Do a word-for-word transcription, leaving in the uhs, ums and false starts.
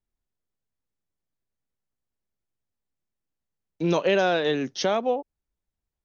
No, era el Chavo,